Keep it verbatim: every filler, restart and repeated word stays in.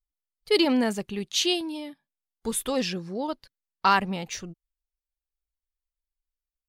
Тюремное заключение, пустой живот, армия чудовищ.